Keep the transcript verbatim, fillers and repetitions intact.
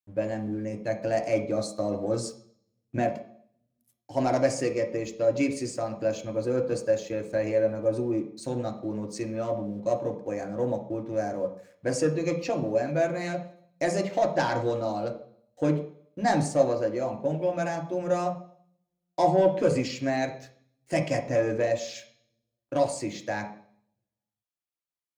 be nem ülnétek le egy asztalhoz, mert ha már a beszélgetést a Gypsy Sunclash, meg az Öltöztessél fehérre, meg az új Sonnakuno című albumunk apropóján, a roma kultúráról beszéltünk, egy csomó embernél ez egy határvonal, hogy nem szavaz egy olyan konglomerátumra, ahol közismert, feketeöves rasszisták